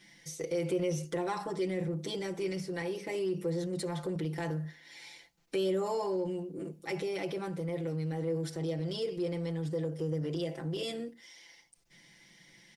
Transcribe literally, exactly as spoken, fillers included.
eh, tienes trabajo, tienes rutina, tienes una hija y pues es mucho más complicado. Pero mm, hay que, hay que mantenerlo. Mi madre gustaría venir, viene menos de lo que debería también.